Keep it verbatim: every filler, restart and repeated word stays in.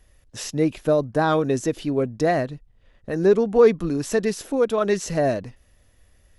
The snake fell down as if he were dead, and Little Boy Blue set his foot on his head.